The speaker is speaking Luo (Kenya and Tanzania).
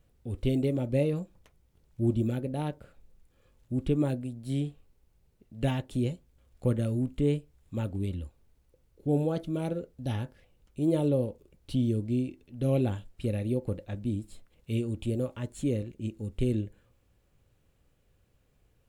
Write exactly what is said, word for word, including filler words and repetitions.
otende mabeyo, udi mag dak, ute mag ji dakie koda ute mag welo. Kuom wach mar dak, inyalo tiyo gi dola piero ariyo kod abich e otieno achiel e otel